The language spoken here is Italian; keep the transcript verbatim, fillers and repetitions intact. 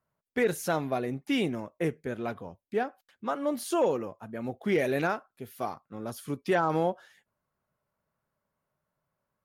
per San Valentino e per la coppia, ma non solo, abbiamo qui Elena che fa, non la sfruttiamo,